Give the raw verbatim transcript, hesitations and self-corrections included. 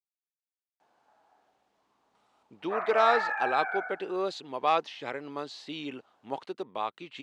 دوٗر دراز علاقو پٮ۪ٹھٕ ٲس مواد شہرن منٛز سیٖل، مۄکھتہٕ تہٕ باقٕے چیز